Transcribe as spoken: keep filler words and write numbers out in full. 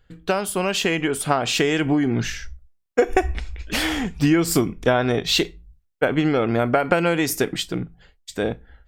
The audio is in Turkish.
Sonra şey diyorsun, ha şehir buymuş diyorsun yani şey, ben bilmiyorum yani ben ben öyle hissetmiştim işte